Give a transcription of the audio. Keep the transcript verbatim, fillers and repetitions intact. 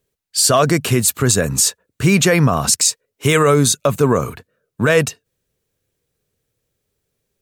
Saga Kids presents P J Masks, Heroes of the Road. Read